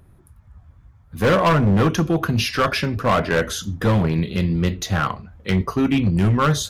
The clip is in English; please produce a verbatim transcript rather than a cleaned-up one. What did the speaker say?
There are notable construction projects going in Midtown, including numerous